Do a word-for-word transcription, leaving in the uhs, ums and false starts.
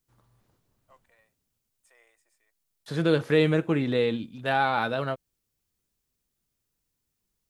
Ok. Sí, sí, sí. Yo siento que Freddie Mercury le da, da una